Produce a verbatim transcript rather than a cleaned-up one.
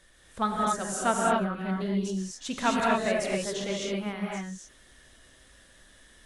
flung herself suddenly on her knees. She covered her face with her shaking hands.